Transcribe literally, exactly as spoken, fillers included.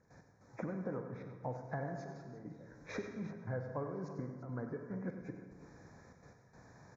Given the location of Aransas Bay, shipping has always been a major industry.